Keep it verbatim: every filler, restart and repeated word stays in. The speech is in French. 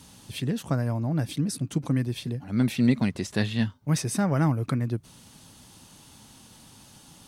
Défilé, je crois d'ailleurs, non, on a filmé son tout premier défilé. On l'a même filmé quand on était stagiaire. Oui, c'est ça, voilà, on le connaît depuis.